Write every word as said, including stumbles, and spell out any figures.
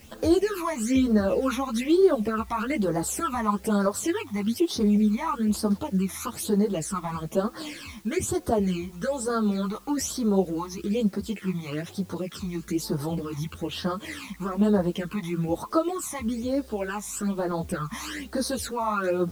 Et de voisine, aujourd'hui, on va parler de la Saint-Valentin. Alors c'est vrai que d'habitude chez huit milliards, nous ne sommes pas des forcenés de la Saint-Valentin, mais cette année, dans un monde aussi morose, il y a une petite lumière qui pourrait clignoter ce vendredi prochain, voire même avec un peu d'humour. Comment s'habiller pour la Saint-Valentin? Que ce soit